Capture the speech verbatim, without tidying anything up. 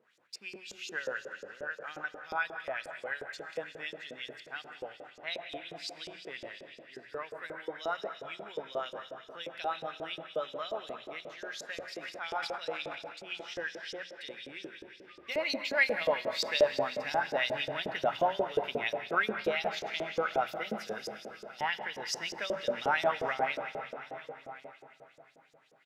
T-shirt on a podcast where to convention is comfortable. Heck, even sleep in it. Your girlfriend will love it. You will love it. Click on the link below and get your sexy cosplay T-shirt shipped to you. Danny Trejo said one time that he went to the hole looking at three gas chamber offenses after the Cinco de Mayo riot.